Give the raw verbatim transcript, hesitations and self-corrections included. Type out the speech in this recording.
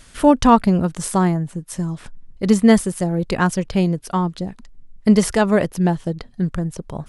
Before talking of the science itself, it is necessary to ascertain its object and discover its method and principle.